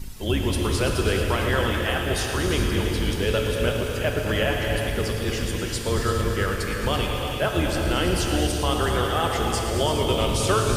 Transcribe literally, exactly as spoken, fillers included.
The league was presented a primarily Apple streaming deal Tuesday that was met with tepid reactions because of issues with exposure and guaranteed money. That leaves nine schools pondering their options, along with an uncertain